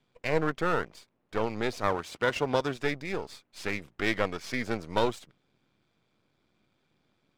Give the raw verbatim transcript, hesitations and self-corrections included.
and returns. Don't miss our special Mother's Day deals. Save big on the season's most